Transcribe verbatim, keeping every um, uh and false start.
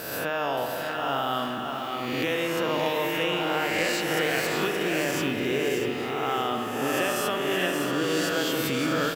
fell, um, getting to the Hall of Fame, I guess you could say, as quickly as he did. Um, was that something that was really special to you?